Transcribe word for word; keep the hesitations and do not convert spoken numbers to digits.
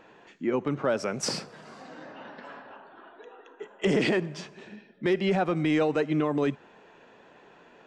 You open presents. And maybe you have a meal that you normally